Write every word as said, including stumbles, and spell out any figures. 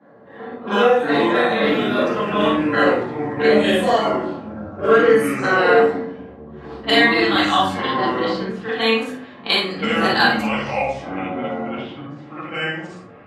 Okay, so what is, uh, they're doing like alternate definitions for things, and is it up to